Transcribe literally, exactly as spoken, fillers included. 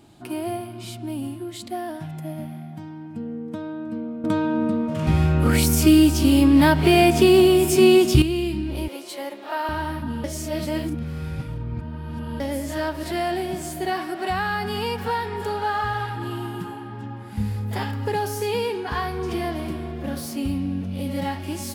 Kieś już dáte. Už cítím napětí, cítím i vyčerpání. Se zavřeli, strach brání kvantování. Tak prosím, anděli, prosím, i draky.